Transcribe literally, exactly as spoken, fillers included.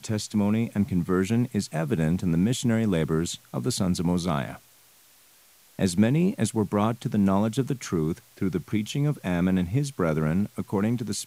testimony and conversion is evident in the missionary labors of the sons of Mosiah. As many as were brought to the knowledge of the truth through the preaching of Ammon and his brethren, according to the